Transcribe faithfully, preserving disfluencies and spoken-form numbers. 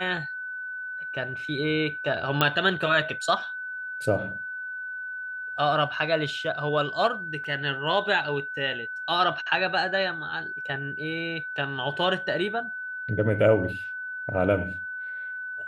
كان في ايه ك... هما تمن كواكب صح؟ صح. اقرب حاجه للش هو الارض، كان الرابع او الثالث. اقرب حاجه بقى ده يا معلم كان ايه؟ كان عطارد تقريبا. جامد قوي. عالمي.